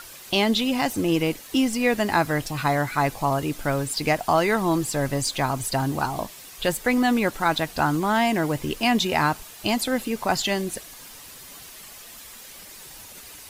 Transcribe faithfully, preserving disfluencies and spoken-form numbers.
Angie has made it easier than ever to hire high-quality pros to get all your home service jobs done well. Just bring them your project online or with the Angie app, answer a few questions,